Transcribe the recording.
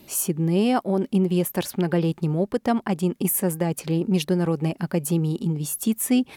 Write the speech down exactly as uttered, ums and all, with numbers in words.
Сиднея. Он инвестор с многолетним опытом, один из создателей Международной академии инвестиций,